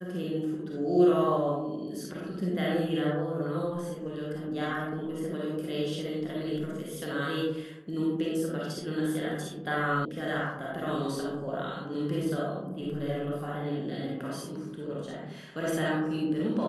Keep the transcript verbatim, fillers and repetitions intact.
Che in futuro, mhmm, soprattutto in termini di lavoro, no, se voglio cambiare, comunque se voglio crescere in termini professionali, non penso Barcellona sia la città più adatta, però non so ancora, non penso di volerlo fare nel nel prossimo futuro, cioè vorrei stare qui per un po'.